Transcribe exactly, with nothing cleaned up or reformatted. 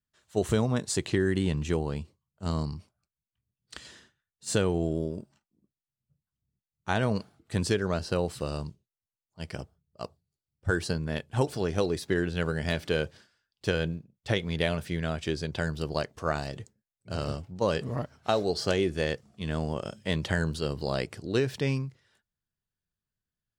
fulfillment, security, and joy. Um, so I don't consider myself um, like a, a person that hopefully Holy Spirit is never going to have to to take me down a few notches in terms of like pride. Uh, but right. I will say that, you know, uh, in terms of like lifting,